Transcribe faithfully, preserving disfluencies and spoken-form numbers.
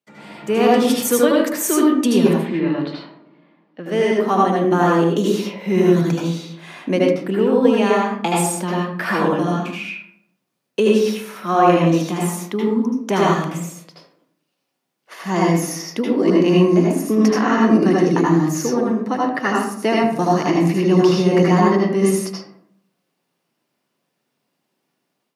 der dich zurück zu dir führt. Willkommen bei Ich höre dich mit Gloria Esther Kaulbosch. Ich freue mich, dass du da bist. Falls du in den letzten Tagen über die Amazon-Podcast der Woche-Empfehlung hier gelandet bist,